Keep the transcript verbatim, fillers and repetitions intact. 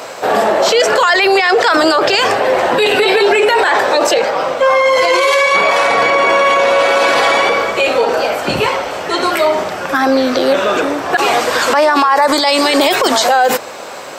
She's calling me. I'm coming, okay? We'll, we'll, we'll bring them back outside. I'm late. भाई हमारा भी line में है कुछ.